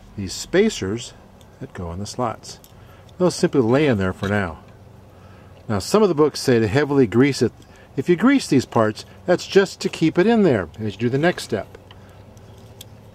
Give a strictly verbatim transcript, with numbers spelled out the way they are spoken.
these spacers that go in the slots. They'll simply lay in there for now. Now some of the books say to heavily grease it. If you grease these parts, that's just to keep it in there as you do the next step.